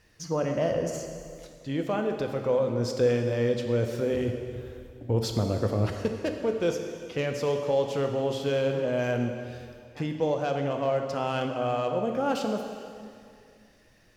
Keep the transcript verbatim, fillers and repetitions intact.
It's what it is. Do you find it difficult in this day and age with the, whoops, my microphone, with this cancel culture bullshit and people having a hard time of, oh my gosh, I'm a